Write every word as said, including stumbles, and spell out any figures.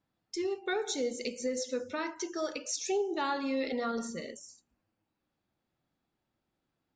Two approaches exist for practical extreme value analysis.